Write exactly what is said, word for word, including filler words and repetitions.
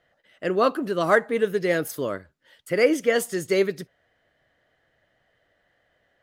and welcome to the Heartbeat of the Dance Floor. Today's guest is David